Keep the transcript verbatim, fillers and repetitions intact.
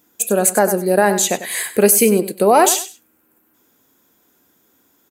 что рассказывали раньше про синий татуаж.